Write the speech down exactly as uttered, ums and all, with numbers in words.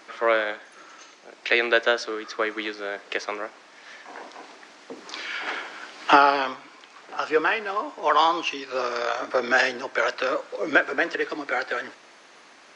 For uh, client data, so it's why we use uh, Cassandra. Um, as you may know, Orange is uh, the main operator, the main telecom operator in